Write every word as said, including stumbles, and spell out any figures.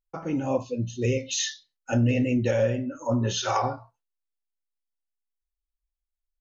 dropping off in flakes and raining down on the Saar.